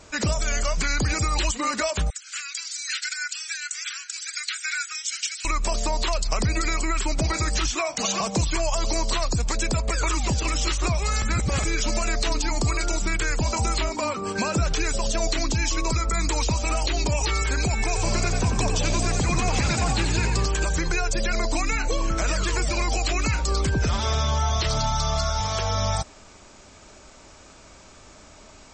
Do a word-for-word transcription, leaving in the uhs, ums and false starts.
À minuit les ruelles sont bombées de cuches là. Attention un contre un, cette petite appel va nous sortir le chuche là. Les bandits, joue pas les bandits, on connaît ton C D, vendeur de vingt balles. Malaki est sorti en condi, je suis dans le bendo, chance de la rumba. Les mocos sont que des socos, j'ai dans des violons, j'ai des maquillés. La Fibi a dit qu'elle me connaît, elle a kiffé sur le gros bonnet.